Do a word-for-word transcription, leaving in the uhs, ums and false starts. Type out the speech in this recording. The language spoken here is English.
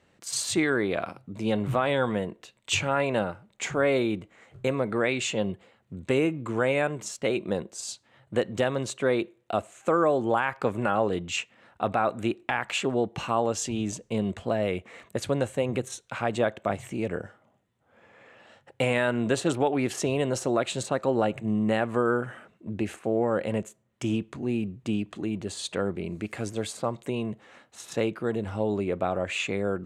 Syria, the environment, China, trade, immigration, big, grand statements that demonstrate a thorough lack of knowledge about the actual policies in play. It's when the thing gets hijacked by theater. And this is what we've seen in this election cycle like never before, and it's deeply, deeply disturbing because there's something sacred and holy about our shared